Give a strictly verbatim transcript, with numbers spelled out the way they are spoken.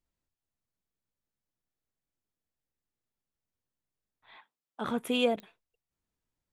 خطير.